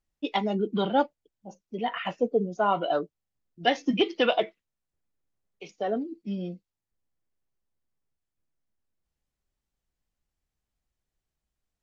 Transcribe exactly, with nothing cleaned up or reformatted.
انا جربت، بس لا حسيت انه صعب قوي. بس جبت بقى السلمون. امم.